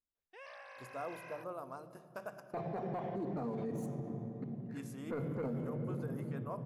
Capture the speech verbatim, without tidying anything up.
que estaba buscando al amante. No, es. Y sí, yo pues le dije, no,